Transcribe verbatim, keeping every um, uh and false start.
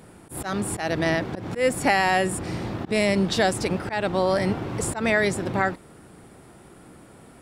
some sediment, but this has been just incredible in some areas of the park.